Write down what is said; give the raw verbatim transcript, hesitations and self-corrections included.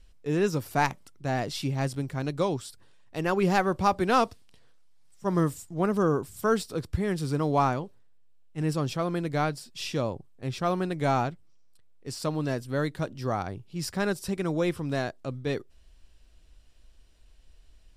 it is a fact that she has been kind of ghost. And now we have her popping up from her one of her first appearances in a while, and is on Charlamagne the God's show. And Charlamagne the God is someone that's very cut dry. He's kind of taken away from that a bit